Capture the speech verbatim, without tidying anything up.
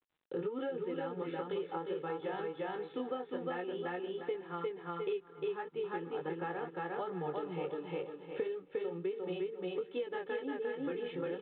Rural ضلع مشرقی آذربائیجان صوبہ سندالی سنہا ایک بھارتی فلم اداکارہ اور ماڈل ہے۔ فلم تمبے میں اس کی اداکاری نے بڑی شہرت